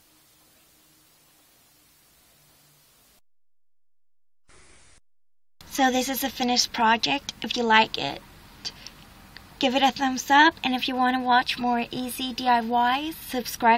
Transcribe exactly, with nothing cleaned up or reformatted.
So this is a finished project. If you like it, give it a thumbs up, and if you want to watch more easy D I Ys, subscribe.